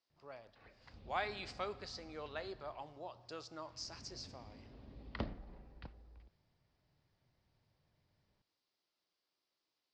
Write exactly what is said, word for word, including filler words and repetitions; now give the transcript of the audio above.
bread? Why are you focusing your labor on what does not satisfy?